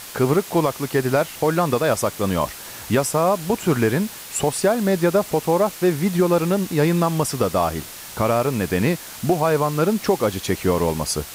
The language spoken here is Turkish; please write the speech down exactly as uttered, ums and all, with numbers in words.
Kıvrık kulaklı kediler Hollanda'da yasaklanıyor. Yasağa bu türlerin sosyal medyada fotoğraf ve videolarının yayınlanması da dahil. Kararın nedeni bu hayvanların çok acı çekiyor olması.